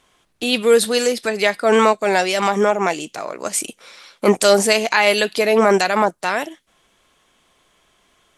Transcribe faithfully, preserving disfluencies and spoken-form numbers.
Y Bruce Willis pues ya como con la vida más normalita o algo así. Entonces a él lo quieren mandar a matar